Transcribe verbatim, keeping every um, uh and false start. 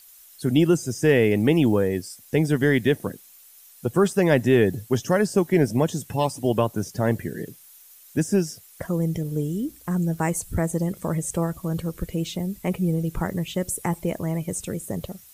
So needless to say, in many ways, things are very different. The first thing I did was try to soak in as much as possible about this time period. This is Colinda Lee. I'm the Vice President for Historical Interpretation and Community Partnerships at the Atlanta History Center.